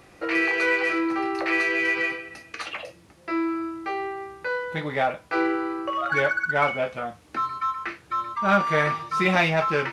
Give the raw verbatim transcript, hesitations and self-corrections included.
I think we got it. Yep, got it that time. Okay, see how you have to